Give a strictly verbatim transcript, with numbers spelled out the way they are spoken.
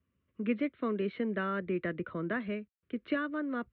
ਗਿਜਟ foundation ਦਾ data ਦਿਖਾਉਂਦਾ ਹੈ ਕਿ ਚਾਹਵਾਨ